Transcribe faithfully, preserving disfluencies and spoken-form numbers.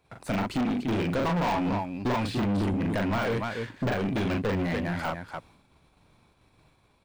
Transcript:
สำนักพิมพ์อื่นๆก็ต้องลองลองลองชิมดูเหมือนกันว่าแบบอื่นๆมันเป็นไงนะครับ